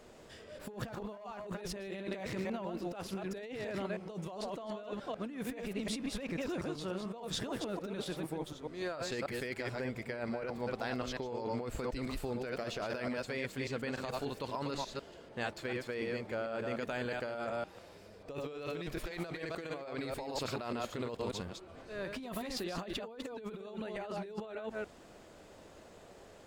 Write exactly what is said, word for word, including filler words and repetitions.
Vorig jaar kwam er al aardig op en dan krijg je nou, tot laatste minuut en dan dat was het dan wel. Maar nu vecht je in principe twee keer terug. Dat is wel een verschil ten opzichte van vorig seizoen. Ja, zeker. Zeker denk ik uh, mooi dat we op het einde nog scoren. Mooi voor het team gevonden. Als je uiteindelijk met twee verlies naar binnen gaat, voelt het toch anders. Ja, twee twee. Ik denk, uh, denk uiteindelijk uh, dat, we, dat we niet tevreden naar binnen kunnen, maar we hebben in ieder geval alles gedaan. Nou, dat kunnen we wel trots zijn. Uh, Kian Visser, ja, had je ooit over de droom dat je als Leeuwarden